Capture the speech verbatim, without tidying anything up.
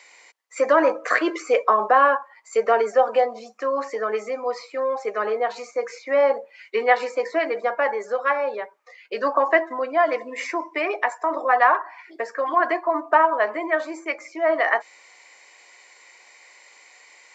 C'est dans les tripes, c'est en bas, c'est dans les organes vitaux, c'est dans les émotions, c'est dans l'énergie sexuelle. L'énergie sexuelle, elle ne vient pas des oreilles. Et donc, en fait, Monia, elle est venue choper à cet endroit-là, parce que moi, dès qu'on me parle d'énergie sexuelle,